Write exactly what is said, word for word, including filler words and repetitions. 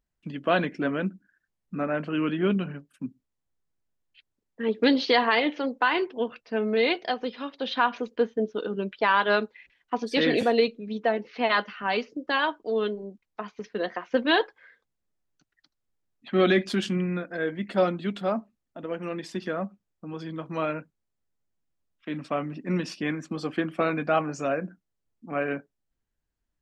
die Beine klemmen und dann einfach über die Hürde hüpfen. Ich wünsche dir Hals- und Beinbruch damit. Also ich hoffe, du schaffst es bis hin zur Olympiade. Hast du dir schon Safe. überlegt, wie dein Pferd heißen darf und was das für eine Rasse wird? Ich habe überlegt zwischen äh, Vika und Utah, aber da war ich mir noch nicht sicher. Da muss ich nochmal auf jeden Fall mich in mich gehen. Es muss auf jeden Fall eine Dame sein, weil